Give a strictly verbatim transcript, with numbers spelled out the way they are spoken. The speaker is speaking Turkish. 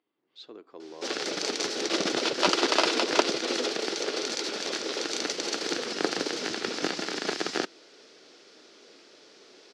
Sadakallah.